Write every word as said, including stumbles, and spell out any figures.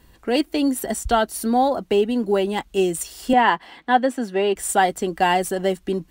Great Things Start Small, Baby Ngwenya is here. Now this is very exciting, guys. They've been